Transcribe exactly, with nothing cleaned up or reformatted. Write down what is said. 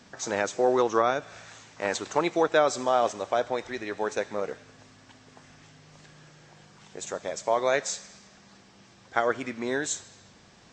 and it has four-wheel drive, and it's with twenty-four thousand miles on the five point three liter Vortec motor. This truck has fog lights, power heated mirrors,